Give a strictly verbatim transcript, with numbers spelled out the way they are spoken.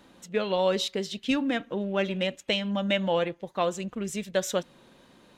biológicas de que o, o alimento tem uma memória por causa, inclusive, da sua